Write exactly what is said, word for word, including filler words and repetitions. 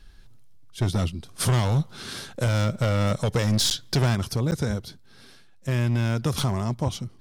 zesduizend vrouwen, uh, uh, opeens te weinig toiletten hebt. En uh, dat gaan we aanpassen.